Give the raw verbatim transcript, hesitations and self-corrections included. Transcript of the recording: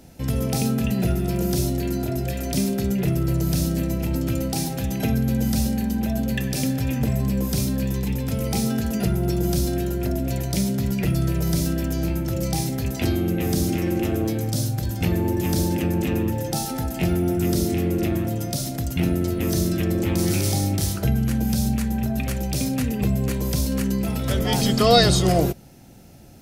Il vincitore è su